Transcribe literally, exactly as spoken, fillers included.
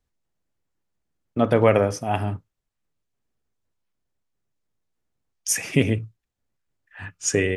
No te acuerdas, ajá. Sí, sí.